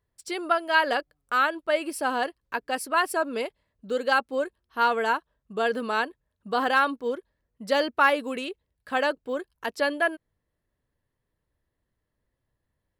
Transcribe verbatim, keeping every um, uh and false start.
पश्चिम बंगालक आन पैघ शहर आ कस्बा सबमे दुर्गापुर, हावड़ा, बर्धमान, बहरामपुर, जलपाईगुड़ी, खड़गपुर आ चन्दन।